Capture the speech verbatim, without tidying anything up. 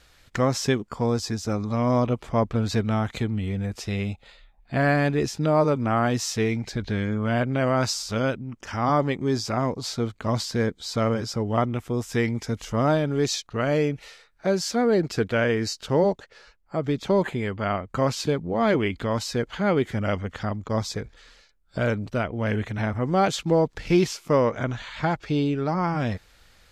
Gossip causes a lot of problems in our community, and it's not a nice thing to do, and there are certain karmic results of gossip, so it's a wonderful thing to try and restrain. And so in today's talk, I'll be talking about gossip, why we gossip, how we can overcome gossip, and that way we can have a much more peaceful and happy life.